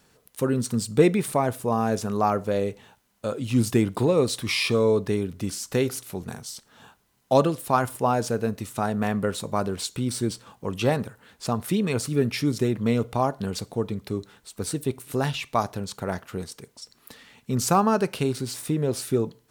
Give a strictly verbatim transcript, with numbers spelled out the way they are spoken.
For instance, baby fireflies and larvae uh, use their glows to show their distastefulness. Adult fireflies identify members of other species or gender. Some females even choose their male partners according to specific flesh patterns characteristics. In some other cases, females feel